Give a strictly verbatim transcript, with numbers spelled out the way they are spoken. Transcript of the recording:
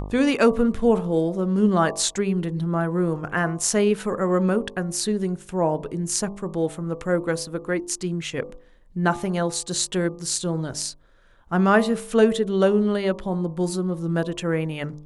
Through the open porthole, the moonlight streamed into my room, and, save for a remote and soothing throb inseparable from the progress of a great steamship, nothing else disturbed the stillness. I might have floated lonely upon the bosom of the Mediterranean.